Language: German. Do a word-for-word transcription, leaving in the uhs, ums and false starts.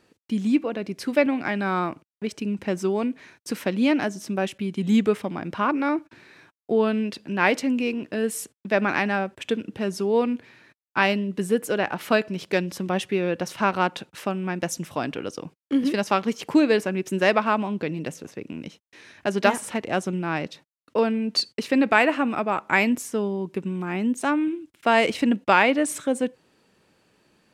die Liebe oder die Zuwendung einer wichtigen Person zu verlieren, also zum Beispiel die Liebe von meinem Partner. Und Neid hingegen ist, wenn man einer bestimmten Person einen Besitz oder Erfolg nicht gönnt, zum Beispiel das Fahrrad von meinem besten Freund oder so. Mhm. Ich finde das Fahrrad richtig cool, will es am liebsten selber haben und gönne ihn das deswegen nicht. Also das ja. ist halt eher so ein Neid. Und ich finde, beide haben aber eins so gemeinsam, weil ich finde, beides resultiert